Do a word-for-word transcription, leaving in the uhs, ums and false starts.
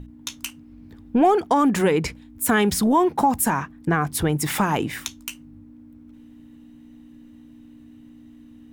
one hundred times one quarter na twenty-five.